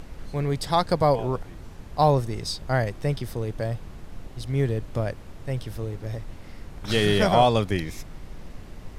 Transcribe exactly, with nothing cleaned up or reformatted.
when we talk about all of, all of these. All right, thank you, Felipe. He's muted, but thank you, Felipe. Yeah, yeah, yeah all of these.